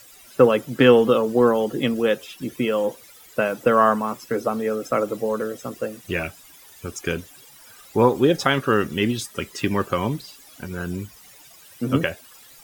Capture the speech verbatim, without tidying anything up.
to like build a world in which you feel that there are monsters on the other side of the border or something. Yeah, that's good. Well, we have time for maybe just like two more poems, and then mm-hmm. okay.